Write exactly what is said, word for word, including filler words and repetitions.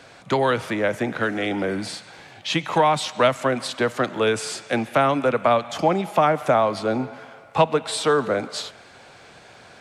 Dorothy, I think her name is, she cross-referenced different lists and found that about twenty-five thousand public servants